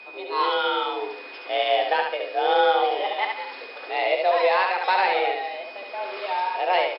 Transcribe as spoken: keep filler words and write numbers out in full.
Não, é, dá tesão. É, esse é o Viagra paraense. Era esse.